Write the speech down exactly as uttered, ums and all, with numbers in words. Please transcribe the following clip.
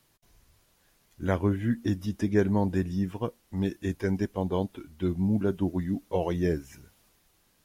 La revue édite également des livres mais est indépendante de Mouladurioù Orriez.